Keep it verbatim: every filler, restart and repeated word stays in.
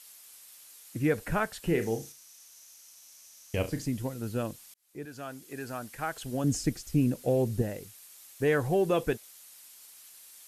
if you have Cox cable, yep. sixteen twenty the zone, it is on it is on Cox one sixteen all day. They are holed up at